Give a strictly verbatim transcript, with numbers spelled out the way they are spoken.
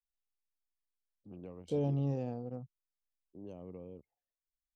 Ya ves, Que ni tío. idea, bro. Ya, brother.